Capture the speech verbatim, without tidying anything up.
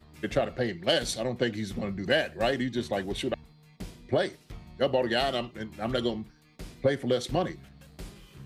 they try to pay him less. I don't think he's going to do that, right? He's just like, well, should I play? I bought a guy, and I'm, and I'm not going to play for less money.